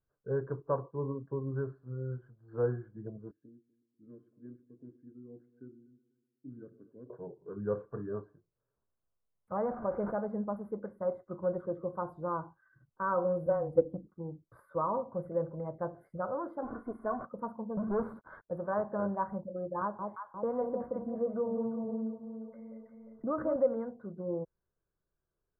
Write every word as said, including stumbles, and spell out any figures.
a captar todo, todos esses desejos, digamos assim, dos nossos clientes para conseguir oferecer o melhor pacote, ou a melhor experiência. Olha, quem sabe a gente possa ser parceiros, porque uma das coisas que eu faço já há alguns anos a título pessoal, considerando que a minha atividade profissional, eu não chamo profissão porque eu faço com tanto gosto, mas a verdade é que também me dá rentabilidade, é nessa perspectiva do, do arrendamento, do,